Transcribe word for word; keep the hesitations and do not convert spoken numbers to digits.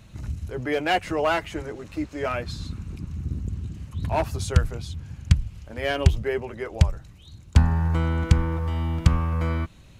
there'd be a natural action that would keep the ice off the surface, and the animals would be able to get water.